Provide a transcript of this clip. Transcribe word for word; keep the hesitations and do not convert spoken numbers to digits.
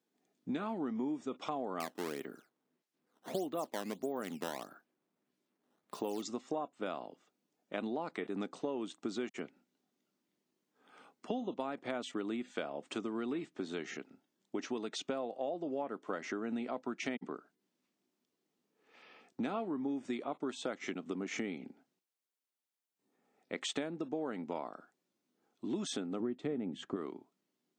Now remove the power operator. Hold up on the boring bar. Close the flop valve and lock it in the closed position. Pull the bypass relief valve to the relief position, which will expel all the water pressure in the upper chamber. Now remove the upper section of the machine. Extend the boring bar. Loosen the retaining screw